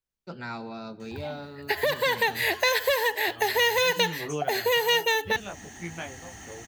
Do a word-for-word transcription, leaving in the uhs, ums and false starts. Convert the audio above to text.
Tượng nào, ờ, với, ơ, có nhiều tiền không? Ờ, rất nhiều luôn à. Không biết là bộ phim này nó, kiểu